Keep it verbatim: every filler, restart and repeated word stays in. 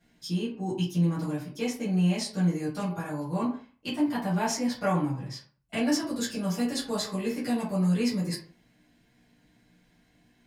Εκεί που οι κινηματογραφικές ταινίες των ιδιωτών παραγωγών ήταν κατά βάση ασπρόμαυρες. Ένας από τους σκηνοθέτες που ασχολήθηκαν από νωρίς με τις